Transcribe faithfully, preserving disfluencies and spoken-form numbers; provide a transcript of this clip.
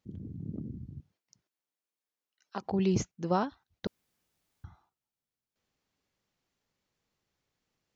окулист два